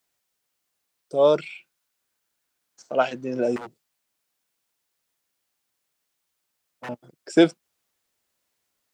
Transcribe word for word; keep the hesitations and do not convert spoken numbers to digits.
اختار صلاح الدين الأيوبي. كسبت.